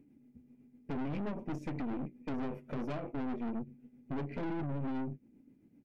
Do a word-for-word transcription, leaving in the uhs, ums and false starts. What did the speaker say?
The name of the city is of Kazakh origin, literally meaning